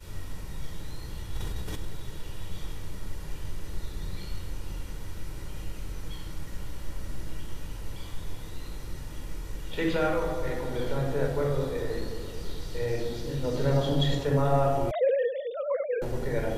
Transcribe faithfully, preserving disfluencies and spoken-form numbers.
Sí, claro, eh, completamente de acuerdo. Eh, eh, no tenemos un sistema público que garantice